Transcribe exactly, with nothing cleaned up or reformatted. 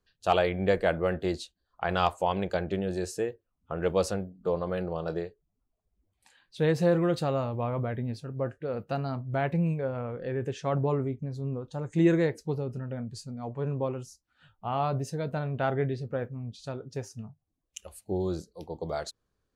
చాలా ఇండియాకి అడ్వాంటేజ్. ఆయన ఆ ఫామ్ని కంటిన్యూ చేస్తే హండ్రెడ్ పర్సెంట్ టోర్నమెంట్ మనదే. శ్రేయస్ అయ్యర్ కూడా చాలా బాగా బ్యాటింగ్ చేస్తాడు, బట్ తన బ్యాటింగ్ ఏదైతే షార్ట్ బాల్ వీక్నెస్ ఉందో చాలా క్లియర్గా ఎక్స్పోజ్ అవుతున్నట్టు అనిపిస్తుంది. అపోజిషన్ బౌలర్స్ ఆ దిశగా తనని టార్గెట్ చేసే ప్రయత్నం చాలా చేస్తున్నారు. అఫ్ కోర్స్ ఒక్కొక్క బ్యాట్స్